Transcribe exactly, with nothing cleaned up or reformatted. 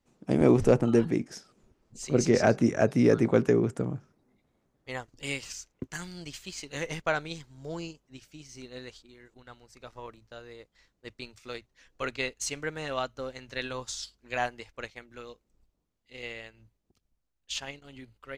A mí me gusta bastante Pix. Sí, sí, Porque sí, a sí. ti, a ti, a ti, ¿cuál te gusta más? Mira, es tan difícil, es, es- para mí es muy difícil elegir una música favorita de, de Pink Floyd, porque siempre me debato entre los grandes, por ejemplo, en Shine on You